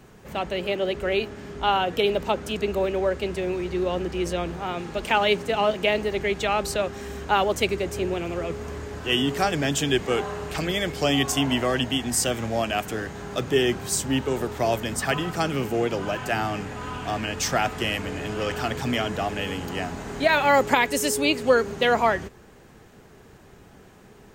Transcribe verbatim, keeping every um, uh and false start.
Thought they handled it great, uh, getting the puck deep and going to work and doing what we do well in the D zone. Um, but Cali, again, did a great job, so uh, we'll take a good team win on the road. Yeah, you kind of mentioned it, but coming in and playing a team you've already beaten seven one after a big sweep over Providence, how do you kind of avoid a letdown um, in a trap game and, and really kind of coming out and dominating again? Yeah, our practice this week, were they're hard.